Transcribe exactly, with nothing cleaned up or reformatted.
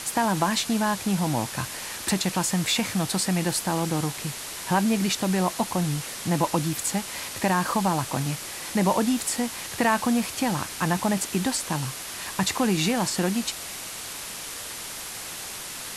Stala vášnivá knihomolka. Přečetla jsem všechno, co se mi dostalo do ruky. Hlavně, když to bylo o koních, nebo o dívce, která chovala koně, nebo o dívce, která koně chtěla a nakonec i dostala. Ačkoliv žila s rodiči,